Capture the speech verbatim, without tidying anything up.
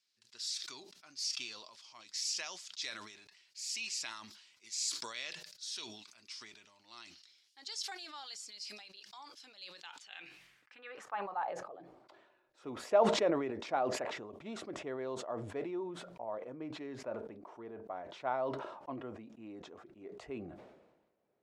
the scope and scale of how self-generated C SAM is spread, sold and traded online. And just for any of our listeners who maybe aren't familiar with that term, can you explain what that is, Colin? So self-generated child sexual abuse materials are videos or images that have been created by a child under the age of eighteen.